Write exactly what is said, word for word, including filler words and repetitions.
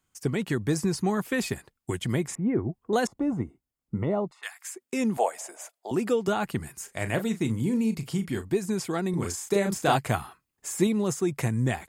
to make your business more efficient, which makes you less busy. Mail checks, invoices, legal documents, and everything you need to keep your business running with Stamps dot com. Seamlessly connect